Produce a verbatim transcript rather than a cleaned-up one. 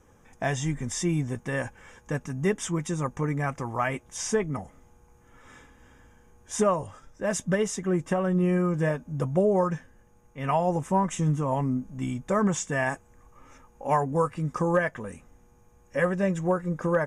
as you can see that the that the dip switches are putting out the right signal. So that's basically telling you that the board and all the functions on the thermostat are working correctly. Everything's working correctly.